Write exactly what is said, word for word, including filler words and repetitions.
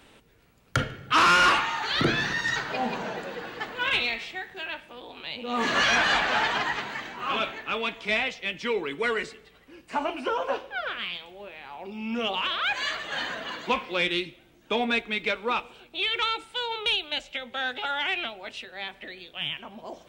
Ah! Oh, you sure could have fooled me. Oh. Look, I want cash and jewelry. Where is it? Tell him, Zelda. I will not. Look, lady, don't make me get rough. You don't fool me, Mister Burglar. I know what you're after, you animal.